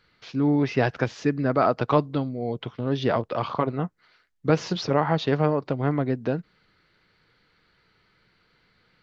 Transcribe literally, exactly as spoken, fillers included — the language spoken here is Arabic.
فلوس، يا هتكسبنا بقى تقدم وتكنولوجيا او تأخرنا. بس بصراحة شايفها نقطة مهمة جدا.